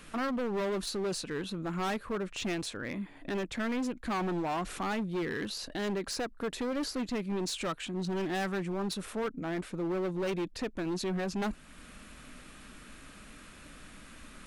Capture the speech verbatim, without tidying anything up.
Honorable Roll of Solicitors of the High Court of Chancery, and Attorneys at Common Law five years, and except gratuitously taking instructions on an average once a fortnight for the will of Lady Tippins, who has nothing